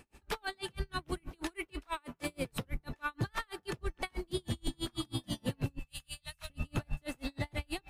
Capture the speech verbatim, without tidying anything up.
போல என்ன உருட்டி உருட்டி பார்த்து சுருட்ட பாமாக்கி புட்டாண்டி முந்தியில சொருகி வச்ச சில்லறைய